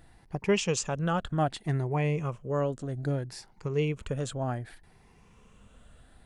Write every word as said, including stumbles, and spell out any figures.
Patricius had not much in the way of worldly goods to leave to his wife.